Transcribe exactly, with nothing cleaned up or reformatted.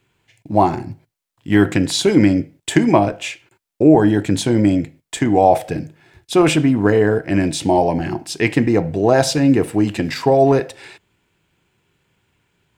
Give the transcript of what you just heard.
wine. You're consuming too much or you're consuming too often. So it should be rare and in small amounts. It can be a blessing if we control it.